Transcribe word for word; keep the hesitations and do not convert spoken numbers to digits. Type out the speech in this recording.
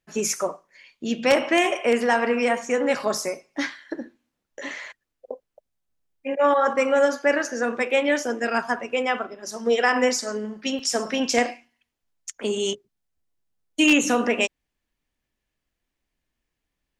Francisco. Y Pepe es la abreviación de José. Tengo, tengo dos perros que son pequeños, son de raza pequeña porque no son muy grandes, son, pin, son pincher y sí, son pequeños.